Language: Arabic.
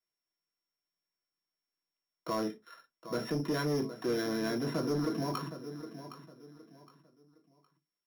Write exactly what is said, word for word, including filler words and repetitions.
طيب، بس انت يعني ت... يعني ده سبب لك مواقف